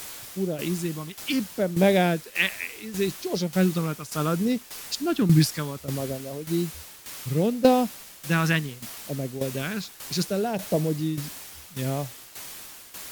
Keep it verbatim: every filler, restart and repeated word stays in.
fura izébe, ami éppen megállt, izé, gyorsan fel tudtam rajta szaladni, és nagyon büszke voltam magamra, hogy így ronda, de az enyém a megoldás, és aztán láttam, hogy így, ja,